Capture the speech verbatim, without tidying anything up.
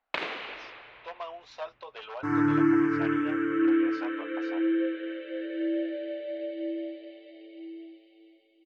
Toma un salto de lo alto de la comisaría, regresando al pasado.